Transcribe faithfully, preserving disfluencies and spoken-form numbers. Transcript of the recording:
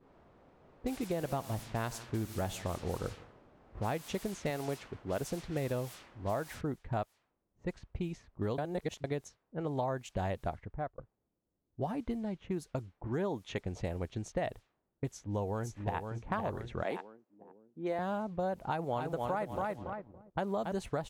Think again about my fast food restaurant order. Fried chicken sandwich with lettuce and tomato, large fruit cup, six-piece grilled chicken nuggets, and a large Diet Doctor Pepper. Why didn't I choose a grilled chicken sandwich instead? It's lower in fat and calories, right? Yeah, but I wanted the fried one. I love this restaurant.